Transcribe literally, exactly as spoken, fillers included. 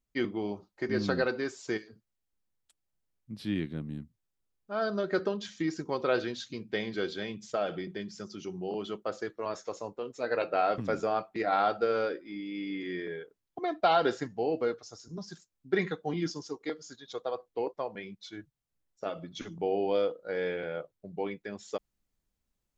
Igor, queria te Hum, agradecer. diga-me. Ah, não, que é tão difícil encontrar gente que entende a gente, sabe? Entende o senso de humor. Hoje eu passei por uma situação tão desagradável, Hum, fazer uma piada e comentário assim, bobo, aí eu pensei assim, não se brinca com isso, não sei o quê. Eu falei, gente, eu estava totalmente, sabe, de boa, é, com boa intenção.